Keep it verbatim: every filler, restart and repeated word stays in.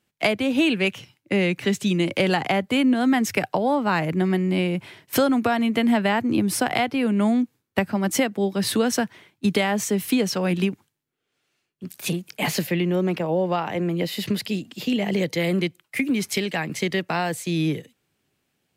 er det helt væk, øh, Christine? Eller er det noget, man skal overveje, at når man øh, føder nogle børn i den her verden, jamen så er det jo nogen, der kommer til at bruge ressourcer i deres øh, firs-årige liv? Det er selvfølgelig noget, man kan overveje, men jeg synes måske helt ærligt, at det er en lidt kynisk tilgang til det, bare at sige,